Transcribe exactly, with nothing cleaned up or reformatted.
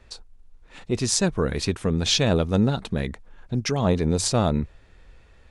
It is separated from the shell of the nutmeg and dried in the sun.